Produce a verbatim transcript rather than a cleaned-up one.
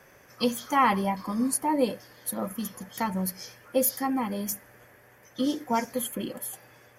Esta área consta de sofisticados escáneres y cuartos fríos.